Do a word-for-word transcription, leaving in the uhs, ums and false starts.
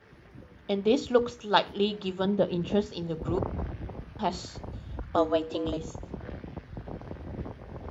And this looks likely given the interest in the group has a waiting list.